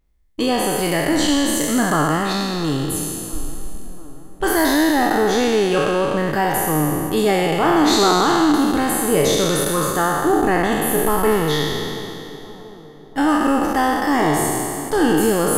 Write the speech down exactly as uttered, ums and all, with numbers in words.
Я сосредоточилась на багажной ленте. Пассажиры окружили ее плотным кольцом, и я едва нашла маленький просвет, чтобы сквозь толпу пробиться поближе. Вокруг толкались, то и дело